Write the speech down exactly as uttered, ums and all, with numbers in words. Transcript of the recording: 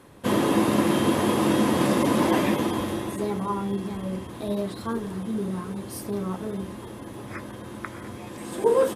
زي ما يعني خلنا بينا يعني استمرار